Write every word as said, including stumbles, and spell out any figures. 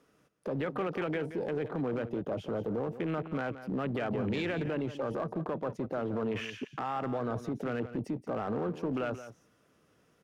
Tehát gyakorlatilag ez, ez egy komoly vetétása lehet a Dolphinnak, mert nagyjából méretben is, az akkukapacitásban is, árban a Citroen egy picit talán olcsóbb lesz,